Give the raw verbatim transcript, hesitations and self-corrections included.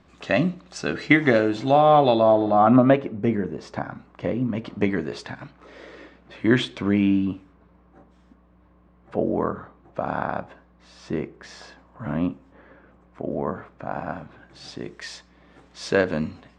Okay, so here goes la la la la la. I'm gonna make it bigger this time. Okay, make it bigger this time. So here's three, four, five, six, right? Four, five, six, seven,